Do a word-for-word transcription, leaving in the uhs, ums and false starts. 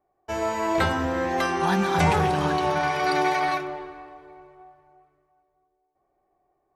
one hundred Audio.